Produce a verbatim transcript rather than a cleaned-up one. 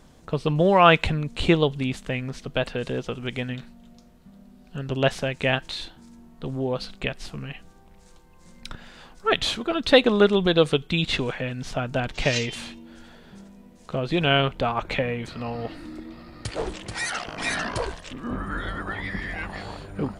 Because the more I can kill of these things, the better it is at the beginning. And the less I get, the worse it gets for me. Right, we're gonna take a little bit of a detour here inside that cave. Because, you know, dark caves and all. Oh,